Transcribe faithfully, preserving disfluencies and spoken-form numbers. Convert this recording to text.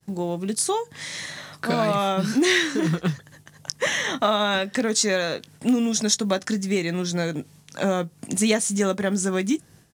Гова в лицо. Короче, ну, нужно, чтобы открыть двери, нужно... Я сидела прям за водителем.